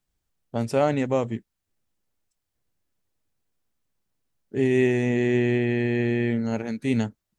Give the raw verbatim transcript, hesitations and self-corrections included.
Tanzania, papi. Eh, en Argentina.